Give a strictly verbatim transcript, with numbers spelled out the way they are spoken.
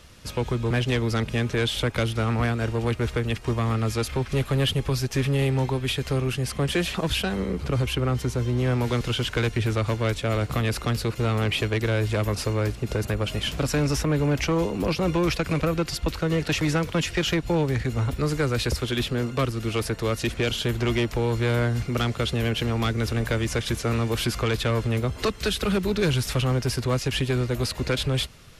Spokój był mężnie był zamknięty jeszcze, każda moja nerwowość by pewnie wpływała na zespół. Niekoniecznie pozytywnie i mogłoby się to różnie skończyć. Owszem, trochę przy bramce zawiniłem, mogłem troszeczkę lepiej się zachować, ale koniec końców udało mi się wygrać, awansować i to jest najważniejsze. Wracając do samego meczu, można było już tak naprawdę to spotkanie jak ktoś mi zamknąć w pierwszej połowie chyba. No zgadza się, stworzyliśmy bardzo dużo sytuacji w pierwszej, w drugiej połowie. Bramkarz nie wiem, czy miał magnes w rękawicach, czy co, no bo wszystko leciało w niego. To też trochę buduje, że stwarzamy te sytuacje, przyjdzie do tego skuteczność.